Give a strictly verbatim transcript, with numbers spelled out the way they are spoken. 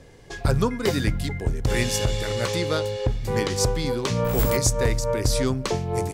A nombre del equipo de Prensa Alternativa, me despido con esta expresión en